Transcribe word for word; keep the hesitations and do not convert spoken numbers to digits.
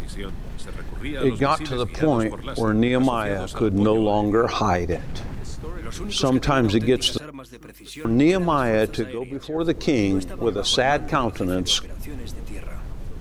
It got to the point where Nehemiah could no longer hide it. Sometimes it gets to Nehemiah to go before the king with a sad countenance.